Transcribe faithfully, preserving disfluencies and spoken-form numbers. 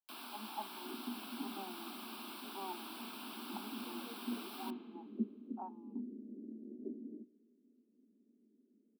yn